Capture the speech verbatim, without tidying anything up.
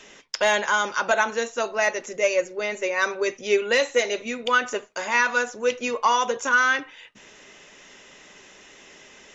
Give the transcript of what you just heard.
And um, but I'm just so glad that today is Wednesday. I'm with you. Listen, if you want to have us with you all the time,